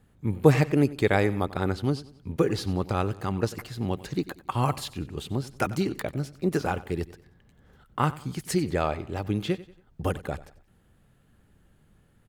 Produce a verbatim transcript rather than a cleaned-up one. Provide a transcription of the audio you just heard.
بہٕ ہیٚکہٕ نہٕ کرایہ مکانس منٛز بٔڑس مطالعہٕ کمرس أکس متحرک آرٹ سٹوڈیوس منٛز تبدیل کرنس انتظار کٔرتھ۔ اکھ یژھ جاے لبٕنۍ چھےٚ بٔڑ کتھ۔